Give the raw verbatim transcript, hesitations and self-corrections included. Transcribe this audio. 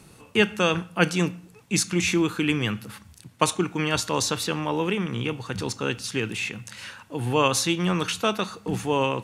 Это один из ключевых элементов. Поскольку у меня осталось совсем мало времени, я бы хотел сказать следующее. В Соединенных Штатах в